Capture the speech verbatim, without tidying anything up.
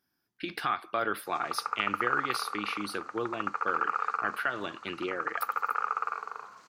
Peacock butterflies and various species of woodland bird are prevalent in the area.